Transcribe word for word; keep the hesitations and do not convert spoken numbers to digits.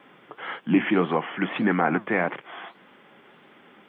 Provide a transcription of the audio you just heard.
les philosophes, le cinéma, le théâtre.